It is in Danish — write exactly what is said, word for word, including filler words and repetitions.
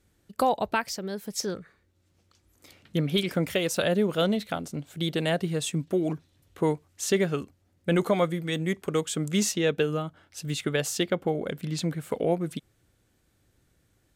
går og bakser med for tiden? Jamen helt konkret, så er det jo redningskransen, fordi den er det her symbol på sikkerhed. Men nu kommer vi med et nyt produkt, som vi siger er bedre, så vi skal være sikre på, at vi ligesom kan få overbevist